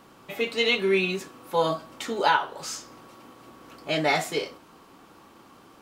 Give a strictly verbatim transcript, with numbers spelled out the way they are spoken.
fifty degrees for two hours. And that's it.